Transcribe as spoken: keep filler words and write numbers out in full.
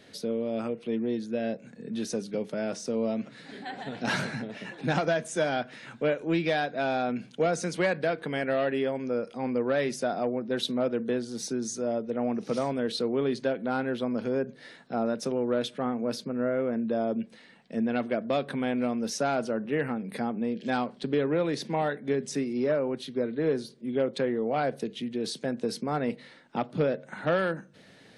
So uh, hopefully reads that. It just says go fast. So um, now that's uh, what we got. Um, well, since we had Duck Commander already on the on the race, I, I, there's some other businesses uh, that I wanted to put on there. So Willie's Duck Diners on the hood. Uh, that's a little restaurant in West Monroe, and um, and then I've got Buck Commander on the sides, our deer hunting company. Now, to be a really smart, good C E O, what you've got to do is you go tell your wife that you just spent this money. I put her